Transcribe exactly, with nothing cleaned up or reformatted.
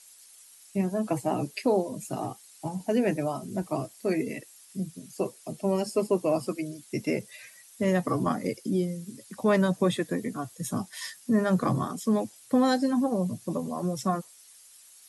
いや、なんかさ、今日さ、あ、初めては、なんかトイレ、うんそう、友達と外遊びに行ってて、で、なんかまあ、え、家、公園の公衆トイレがあってさ、で、なんかまあ、その友達の方の子供はもうさん